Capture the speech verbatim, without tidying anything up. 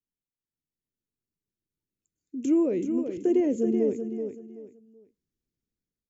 джой ну повторяй за мной